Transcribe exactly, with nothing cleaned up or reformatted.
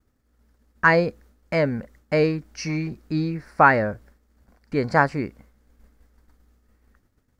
I M A G E Fire， 点下去。